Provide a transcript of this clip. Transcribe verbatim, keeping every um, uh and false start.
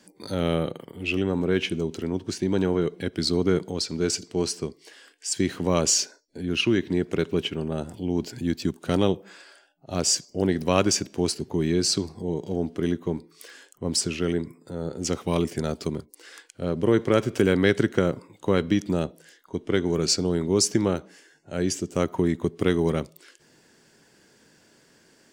želim vam reći da u trenutku snimanja ove epizode osamdeset posto svih vas još uvijek nije pretplaćeno na Lud YouTube kanal, a onih dvadeset posto koji jesu, ovom prilikom vam se želim zahvaliti na tome. Broj pratitelja je metrika koja je bitna kod pregovora sa novim gostima, a isto tako i kod pregovora